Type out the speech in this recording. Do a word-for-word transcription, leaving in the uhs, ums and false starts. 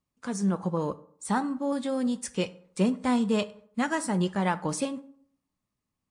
数の小棒、三棒状につけ、全体で長さにからごセンチ